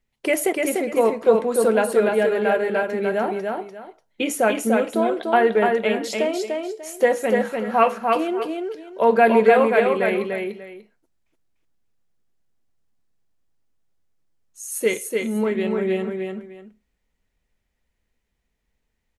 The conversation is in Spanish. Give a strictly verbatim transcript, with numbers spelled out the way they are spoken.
¿Qué científico propuso la teoría de la relatividad? Isaac, Isaac Newton, Newton, Albert, Albert Einstein, Einstein, Stephen, Stephen Hawking o Galileo Galilei. Sí, sí, muy bien, muy bien, muy bien.